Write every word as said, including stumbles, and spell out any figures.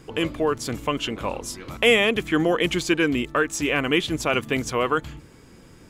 imports and function calls. And if you're more interested in the artsy animation side of things, however,